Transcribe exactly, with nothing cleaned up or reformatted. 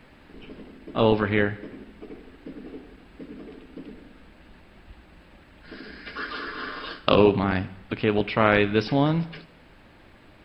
over here. Oh my. Okay, we'll try this one.